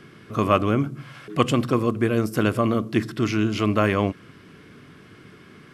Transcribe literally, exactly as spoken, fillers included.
kowadłem, początkowo odbierając telefony od tych, którzy żądają